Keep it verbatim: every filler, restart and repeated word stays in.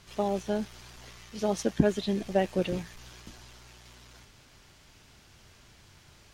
Plaza was also President of Ecuador.